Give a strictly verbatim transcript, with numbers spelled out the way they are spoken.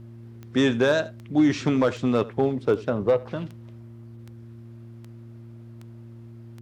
Bir de bu işin başında tohum saçan zaten